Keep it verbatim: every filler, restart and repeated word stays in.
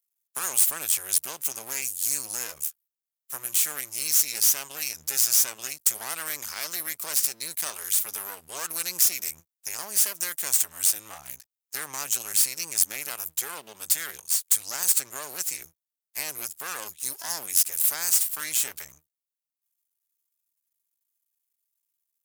Burrow's furniture is built for the way you live. From ensuring easy assembly and disassembly to honoring highly requested new colors for their award-winning seating, they always have their customers in mind. Their modular seating is made out of durable materials to last and grow with you. And with Burrow, you always get fast, free shipping.